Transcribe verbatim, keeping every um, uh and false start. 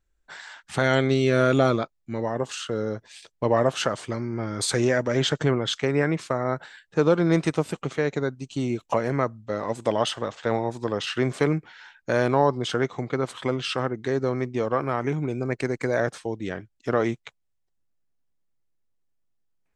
فيعني آه، لا لا ما بعرفش آه، ما بعرفش افلام آه، سيئه باي شكل من الاشكال يعني. فتقدري ان انت تثقي فيها كده، اديكي قائمه بافضل عشر افلام وافضل عشرين فيلم، آه، نقعد نشاركهم كده في خلال الشهر الجاي ده وندي ارائنا عليهم، لان انا كده كده قاعد فاضي يعني. ايه رايك؟